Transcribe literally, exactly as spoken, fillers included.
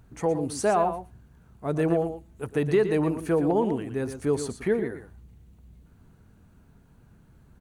control themselves, or they won't, if they did, they wouldn't feel lonely, they'd feel superior.